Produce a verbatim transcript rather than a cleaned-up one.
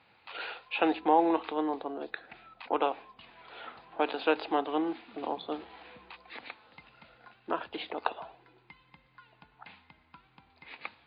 Wahrscheinlich morgen noch drin und dann weg. Oder heute das letzte Mal drin und außer. Mach dich locker.